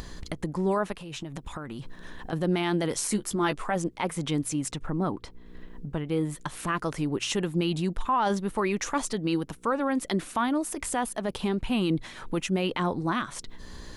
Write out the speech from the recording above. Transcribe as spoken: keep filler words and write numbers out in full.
at the glorification of the party, of the man that it suits my present exigencies to promote. But it is a faculty which should have made you pause before you trusted me with the furtherance and final success of a campaign which may outlast